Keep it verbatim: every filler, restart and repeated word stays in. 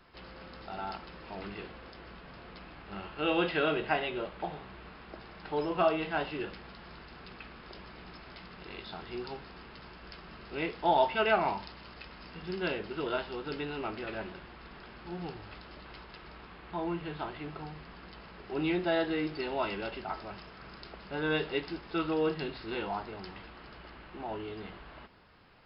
好啦，泡温泉。嗯，喝了温泉会不会太那个？哦，头都快要淹下去了。诶，赏星空。诶，哦，好漂亮哦！真的诶，不是我在说，这边真的蛮漂亮的。哦，泡温泉赏星空，我宁愿待在这里一整晚，也不要去打怪。在这边，诶，这这座温泉池可以挖掉吗？冒烟诶。